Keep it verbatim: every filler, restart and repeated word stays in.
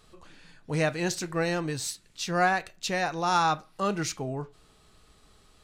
We have Instagram is track chat live underscore.